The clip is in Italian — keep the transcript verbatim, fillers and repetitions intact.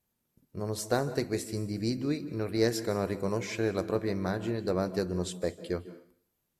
Nonostante questi individui non riescano a riconoscere la propria immagine davanti ad uno specchio.